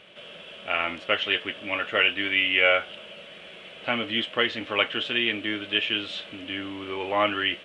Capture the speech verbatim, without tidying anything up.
um, especially if we want to try to do the uh, time of use pricing for electricity and do the dishes and do the laundry